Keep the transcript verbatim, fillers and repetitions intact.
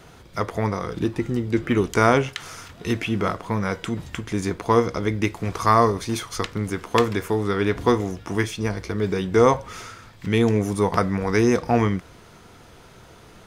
apprendre les techniques de pilotage. Et puis bah, après on a tout, toutes les épreuves avec des contrats aussi sur certaines épreuves. Des fois vous avez l'épreuve où vous pouvez finir avec la médaille d'or, mais on vous aura demandé en même temps